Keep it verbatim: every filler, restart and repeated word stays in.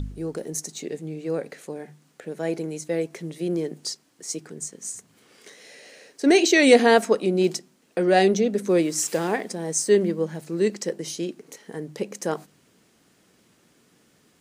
Yoga Institute of New York for providing these very convenient sequences. So make sure you have what you need around you before you start. I assume you will have looked at the sheet and picked up